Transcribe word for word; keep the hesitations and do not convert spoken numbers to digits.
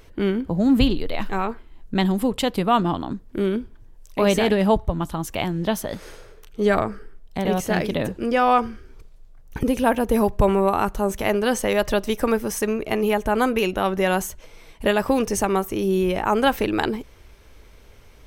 Mm. Och hon vill ju det. Ja. Men hon fortsätter ju vara med honom. Mm. Och exakt. Är det då i hopp om att han ska ändra sig? Ja, eller exakt. Vad tänker du? Ja, det är klart att det är hopp om att han ska ändra sig. Och jag tror att vi kommer få se en helt annan bild av deras relation tillsammans i andra filmen.